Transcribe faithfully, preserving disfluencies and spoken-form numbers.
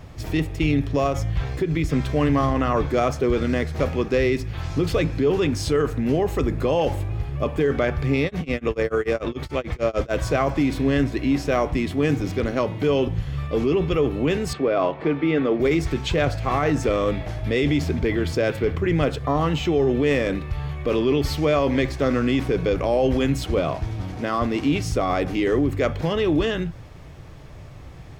fifteen plus, could be some twenty mile an hour gust over the next couple of days. Looks like building surf more for the Gulf up there by Panhandle area. It looks like uh, that southeast winds, the east southeast winds, is going to help build a little bit of wind swell. Could be in the waist to chest high zone, maybe some bigger sets, but pretty much onshore wind, but a little swell mixed underneath it, but all wind swell. Now on the east side here, we've got plenty of wind.